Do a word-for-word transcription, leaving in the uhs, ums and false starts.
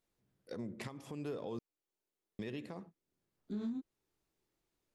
ähm, Kampfhunde aus Amerika. Mhm.